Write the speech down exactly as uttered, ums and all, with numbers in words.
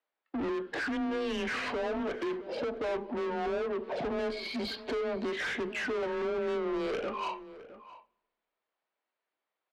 Le cunéiforme est probablement le premier système d'écriture non linéaire.